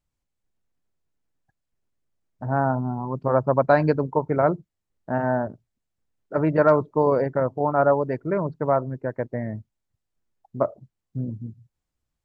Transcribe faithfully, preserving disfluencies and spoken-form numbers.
हाँ हाँ, वो थोड़ा सा बताएंगे तुमको फिलहाल। अ, अभी जरा उसको एक फोन आ रहा है, वो देख ले, उसके बाद में क्या कहते हैं। ब... हम्म हम्म।